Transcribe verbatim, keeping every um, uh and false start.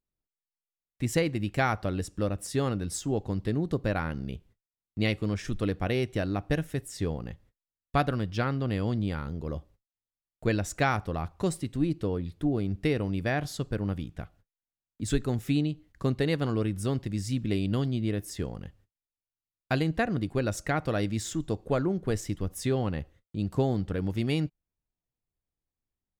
Ti sei dedicato all'esplorazione del suo contenuto per anni. Ne hai conosciuto le pareti alla perfezione, padroneggiandone ogni angolo. Quella scatola ha costituito il tuo intero universo per una vita. I suoi confini contenevano l'orizzonte visibile in ogni direzione. All'interno di quella scatola hai vissuto qualunque situazione, incontro e movimento